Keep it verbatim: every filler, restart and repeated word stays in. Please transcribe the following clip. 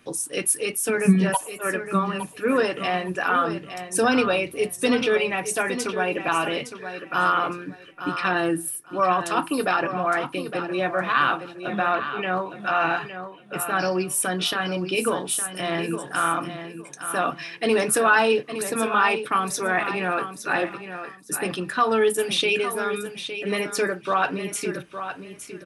It's it's sort of just it's sort of going through it, and um, so anyway, it, it's been a journey, and I've started to write about it um, because we're all talking about it more, I think, than we ever have. About you know, uh, it's not always sunshine and giggles, and um, so anyway, and so I some of my prompts were you know I was thinking colorism, shadeism, and then it sort of brought me to the brought me to the